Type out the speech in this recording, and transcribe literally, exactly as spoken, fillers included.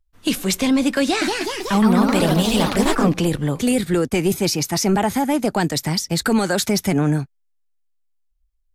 ¿Y fuiste al médico ya? Ya, ya, ya. Aún no, no, pero me hice la prueba con Clearblue. Clearblue te dice si estás embarazada y de cuánto estás. Es como dos test en uno.